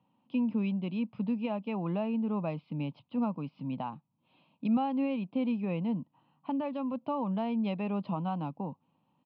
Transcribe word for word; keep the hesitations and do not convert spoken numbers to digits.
긴 교인들이 부득이하게 온라인으로 말씀에 집중하고 있습니다. 임마누엘 이태리 교회는 한 달 전부터 온라인 예배로 전환하고